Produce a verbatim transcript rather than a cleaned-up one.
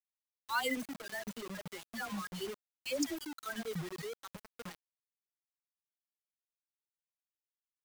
ஆயிரத்தி தொள்ளாயிரத்தி எண்பத்தி ஐந்தாம் ஆண்டில் கேந்திரத்தின் ஆளுநர் விருது